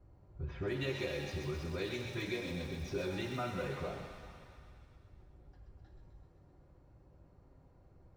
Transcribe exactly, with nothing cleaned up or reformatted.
For three decades, he was the leading figure in the Conservative Monday Club.